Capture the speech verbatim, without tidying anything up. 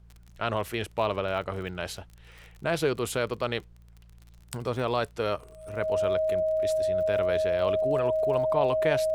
N H L Films palvelee aika hyvin näissä, näissä jutuissa. Ja tota, niin, tosiaan laittoi ja Reposellekin pisti siinä terveisiä ja oli kuunnellut kuulemma Kallo Cast